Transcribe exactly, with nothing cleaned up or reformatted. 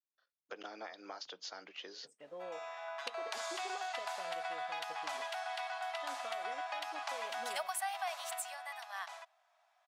banana and mustard sandwiches. ですけど、そこで行き詰まっちゃったんですよ、その時に。なんかやりたいことをもう。キノコ栽培に必要なのは